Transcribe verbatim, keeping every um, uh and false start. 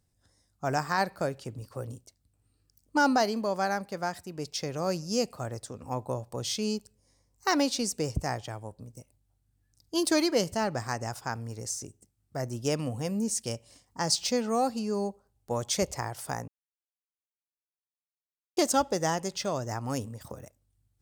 حالا هر کاری که میکنید. من بر این باورم که وقتی به چرای یک کارتون آگاه باشید همه چیز بهتر جواب میده. اینطوری بهتر به هدف هم میرسید و دیگه مهم نیست که از چه راهی و با چه ترفند. کتاب به درد چه آدمایی میخوره.